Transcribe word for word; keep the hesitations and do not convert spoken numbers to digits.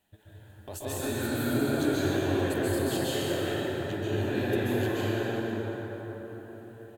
Vlastně